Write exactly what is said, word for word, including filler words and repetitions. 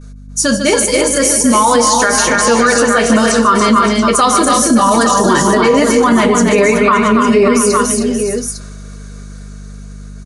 So this is the smallest structure. So where it says like most common, it's also the smallest one, but it is one that is very commonly used.